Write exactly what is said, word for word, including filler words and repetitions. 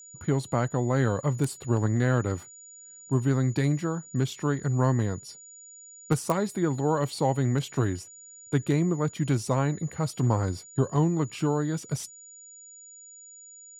peels back a layer of this thrilling narrative, revealing danger, mystery, and romance. Besides the allure of solving mysteries, the game lets you design and customize your own luxurious aesthetic.